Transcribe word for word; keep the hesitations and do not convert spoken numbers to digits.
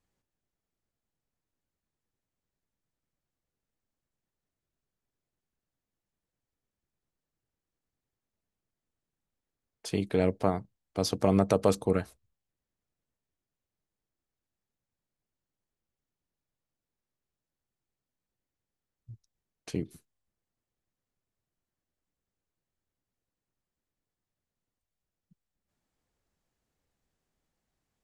Sí, claro, pa, pasó por una etapa oscura. Sí,